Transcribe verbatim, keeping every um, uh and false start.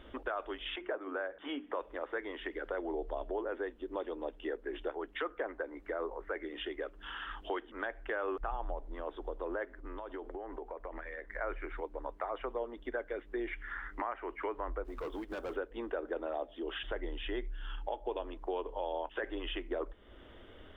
Tehát, hogy sikerül-e kiiktatni a szegénységet Európából, ez egy nagyon nagy kérdés, de hogy csökkenteni kell a szegénységet, hogy meg kell támadni azokat a legnagyobb gondokat, amelyek elsősorban a társadalmi kirekesztés, másodszorban pedig az úgynevezett intergenerációs szegénység, akkor, amikor a szegénységgel